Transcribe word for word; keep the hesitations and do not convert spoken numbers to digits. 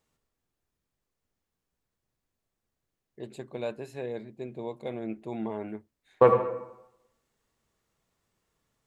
El chocolate se derrite en tu boca, no en tu mano. Por-